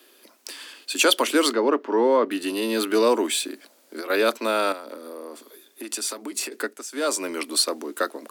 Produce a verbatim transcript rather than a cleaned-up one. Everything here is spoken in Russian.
Сейчас пошли разговоры про объединение с Белоруссией. Вероятно, эти события как-то связаны между собой. Как вам